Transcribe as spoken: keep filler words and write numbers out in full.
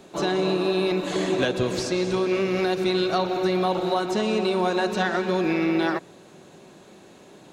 لتفسدن في الأرض مرتين ولتعلن